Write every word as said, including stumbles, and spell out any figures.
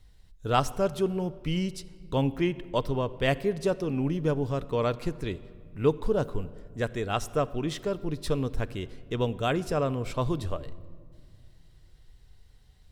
রাস্তার জন্য pitch, concrete অথবা প্যাকেটজাত নুড়ি ব্যবহার করার ক্ষেত্রে লক্ষ্য রাখুন যাতে রাস্তা পরিষ্কার পরিচ্ছন্ন থাকে এবং গাড়ি চালানো সহজ হয়।